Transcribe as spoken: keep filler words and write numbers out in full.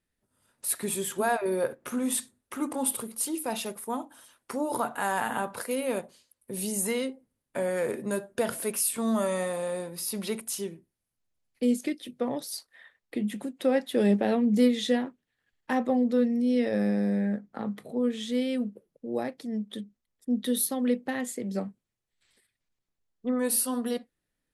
Ce que ce soit euh, plus, plus constructif à chaque fois pour à- après euh, viser euh, notre perfection euh, subjective. Et est-ce que tu penses que du coup, toi, tu aurais par exemple déjà abandonné euh, un projet ou quoi qui ne te, qui ne te semblait pas assez bien? Il me semblait